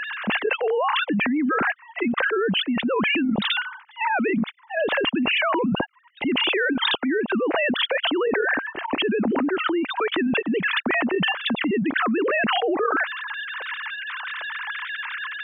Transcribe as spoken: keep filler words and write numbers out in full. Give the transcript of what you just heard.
encourage these notions. Having, as has been shown, the inherent spirit of a land speculator, which had been wonderfully quickened and expanded since he had become a landholder.